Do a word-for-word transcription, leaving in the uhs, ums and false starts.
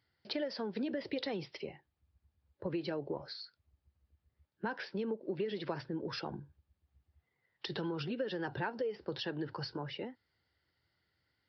Ciele są w niebezpieczeństwie, powiedział głos. Max nie mógł uwierzyć własnym uszom. Czy to możliwe, że naprawdę jest potrzebny w kosmosie?